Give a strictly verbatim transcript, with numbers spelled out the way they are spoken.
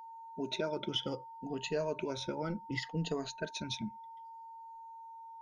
Gutxiagotua zegoen hizkuntza baztertzen zen.